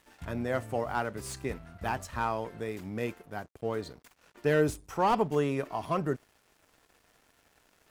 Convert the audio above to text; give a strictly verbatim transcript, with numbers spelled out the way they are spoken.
and therefore out of his skin. That's how they make that poison. There's probably a hundred